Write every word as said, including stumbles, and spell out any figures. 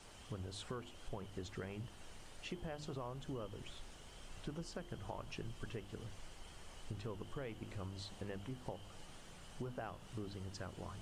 When this first point is drained, she passes on to others, to the second haunch in particular, until the prey becomes an empty hulk without losing its outline.